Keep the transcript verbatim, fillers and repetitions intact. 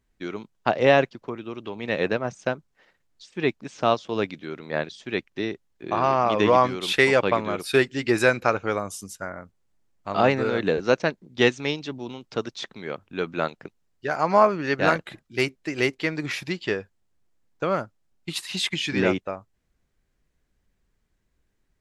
diyorum. Ha, eğer ki koridoru domine edemezsem sürekli sağa sola gidiyorum. Yani sürekli e, Aa, mid'e roam gidiyorum, şey topa yapanlar, gidiyorum. sürekli gezen tayfadansın sen. Aynen Anladım. öyle. Zaten gezmeyince bunun tadı çıkmıyor LeBlanc'ın. Ya ama abi Yani LeBlanc late, late game'de güçlü değil ki. Değil mi? Hiç hiç güçlü değil late hatta.